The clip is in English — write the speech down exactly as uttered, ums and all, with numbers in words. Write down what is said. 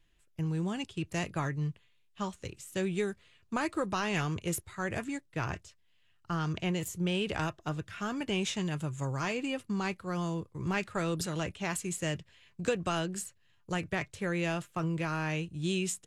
and we want to keep that garden healthy. So your microbiome is part of your gut, um, and it's made up of a combination of a variety of micro microbes, or like Cassie said, good bugs, like bacteria, fungi, yeast,